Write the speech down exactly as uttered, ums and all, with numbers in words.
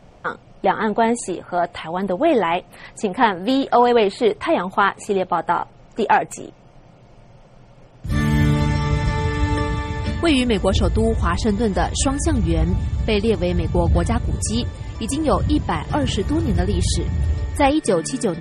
两岸关系和台湾的未来，请看 V O A 卫视太阳花系列报道第二集。位于美国首都华盛顿的双橡园被列为美国国家古迹，已经有一百二十多年的历史。在一九七九年